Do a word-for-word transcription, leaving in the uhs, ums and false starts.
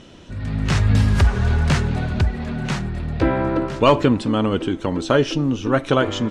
Welcome to Manawatu Conversations, Recollections